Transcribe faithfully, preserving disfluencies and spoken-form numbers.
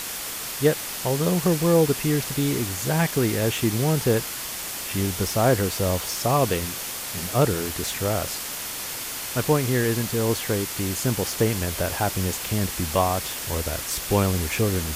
Yet, although her world appears to be exactly as she'd want it, she is beside herself, sobbing in utter distress. My point here isn't to illustrate the simple statement that happiness can't be bought, or that spoiling your children is